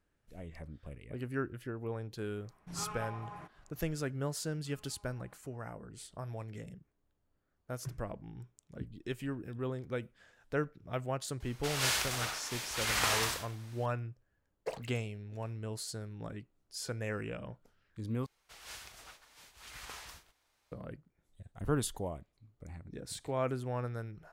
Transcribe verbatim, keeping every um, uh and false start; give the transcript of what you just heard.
I haven't played it yet. Like if you're if you're willing to spend the things like MilSims, you have to spend like four hours on one game. That's the problem. Like if you're really like there, I've watched some people and they spend like six, seven hours on one game, one MilSim like scenario. Is Mil? So like, yeah, I've heard of Squad, but I haven't. Yeah, Squad is one, and then